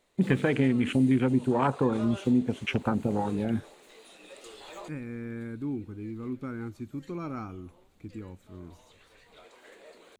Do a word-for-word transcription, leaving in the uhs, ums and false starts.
Che sai che mi sono disabituato e non so mica se c'ho tanta voglia, eh. Eh, dunque, devi valutare innanzitutto la R A L che ti offrono.